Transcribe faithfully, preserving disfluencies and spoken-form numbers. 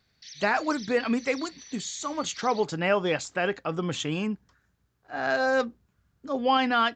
That would have been, I mean, they went through so much trouble to nail the aesthetic of the machine. Uh, why not